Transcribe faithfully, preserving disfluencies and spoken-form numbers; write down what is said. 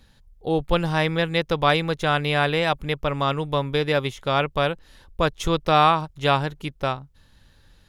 Oppenheimer ने तबाही मचाने आह्‌ले अपने परमाणु बंबै दे अविश्कार पर पच्छोताऽ जाह्‌र कीता।